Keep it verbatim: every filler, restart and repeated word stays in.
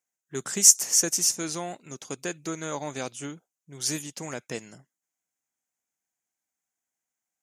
Le Christ satisfaisant notre dette d'honneur envers Dieu, nous évitons la peine.